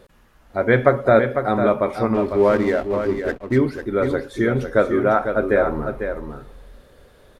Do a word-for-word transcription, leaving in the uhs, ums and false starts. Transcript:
Haver pactat amb la persona usuària els objectius i les accions que durà a terme.